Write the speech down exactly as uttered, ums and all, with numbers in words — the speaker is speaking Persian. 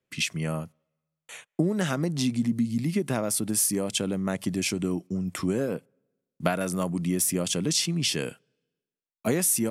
پیش میاد. اون همه جیگیلی بیگیلی که توسط سیاهچاله مکیده شده و اون توه، بعد از نابودی سیاهچاله چی میشه؟ آیا سیاه